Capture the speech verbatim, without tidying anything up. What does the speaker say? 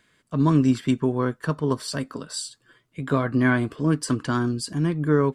Among these people were a couple of cyclists, a gardener I employed sometimes, and a girl